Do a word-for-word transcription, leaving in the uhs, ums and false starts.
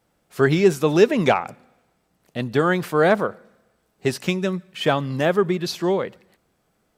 For he is the living God, enduring forever. His kingdom shall never be destroyed,